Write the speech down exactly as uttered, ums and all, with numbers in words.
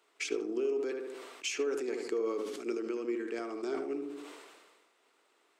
Actually, a little bit short. I think I could go another millimeter down on that one.